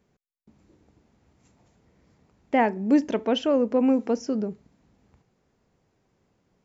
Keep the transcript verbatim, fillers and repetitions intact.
так быстро пошел и помыл посуду